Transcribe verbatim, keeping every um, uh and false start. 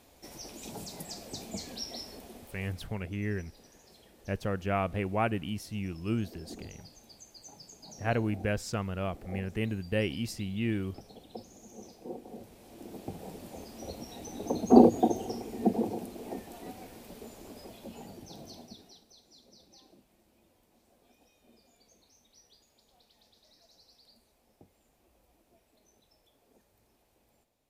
Fans want to hear, and that's our job. Hey, why did E C U lose this game? How do we best sum it up? I mean, at the end of the day, E C U